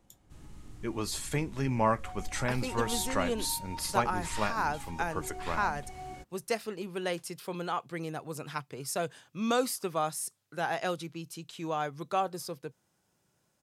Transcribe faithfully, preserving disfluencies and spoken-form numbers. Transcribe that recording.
It was faintly marked with transverse stripes and slightly flattened from the perfect round. Was definitely related from an upbringing that wasn't happy. So most of us that are L G B T Q I, regardless of the